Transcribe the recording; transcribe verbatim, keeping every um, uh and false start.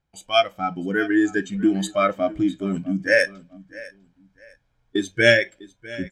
Spotify, but whatever it is that you do on Spotify, please go and do that. It's back. It's back.